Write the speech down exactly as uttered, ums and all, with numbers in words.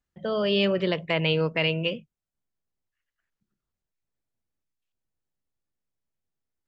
तो ये मुझे लगता है नहीं वो करेंगे।